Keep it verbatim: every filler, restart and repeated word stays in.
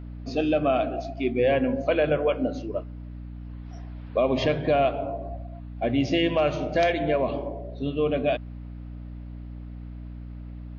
sallama da suke bayanin falalar wannan sura. Babu shakka hadisai masu tarin yawa sun zo daga